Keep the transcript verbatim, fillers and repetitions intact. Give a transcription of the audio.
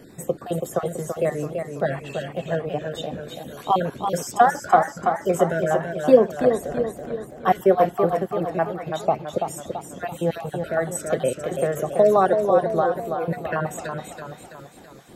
the Queen of Swords is very fresh in her reaction. Um, the Star card is about a healed person. I feel like both of you have reached that place. I feel like the cards today, because there's a whole lot of love in the past.